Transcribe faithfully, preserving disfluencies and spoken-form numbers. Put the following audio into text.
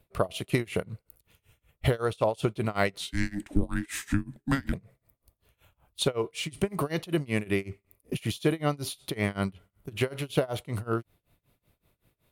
prosecution. Harris also denied seeing Tory shoot Megan. So she's been granted immunity. She's sitting on the stand. The judge is asking her,